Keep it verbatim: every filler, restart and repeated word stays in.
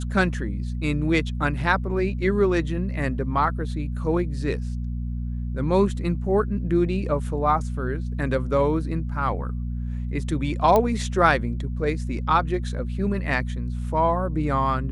countries in which unhappily irreligion and democracy coexist, the most important duty of philosophers and of those in power is to be always striving to place the objects of human actions far beyond